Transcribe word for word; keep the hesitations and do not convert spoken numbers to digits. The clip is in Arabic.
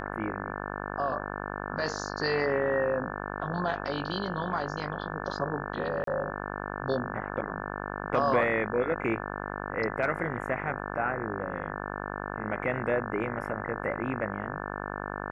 كتير دي. اه بس آه هم قايلين ان هم عايزين يعملوا حفله تخرج آه بوم. محترم. طب اه آه، بقولك ايه، آه، تعرف المساحة بتاع ال- المكان ده قد ايه مثلا كده تقريبا يعني؟